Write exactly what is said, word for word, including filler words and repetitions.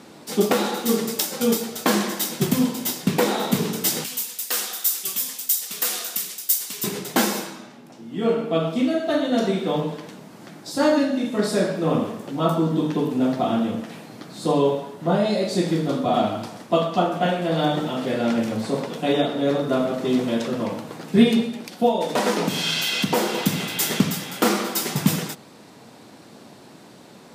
Yun, pag kinanta nyo na dito, seventy percent nun, matutugtog ng paa nyo. So, may execute ng paa. Pagpantay na lang ang kailangan nyo. So, kaya meron dapat kayong metronome. three, four.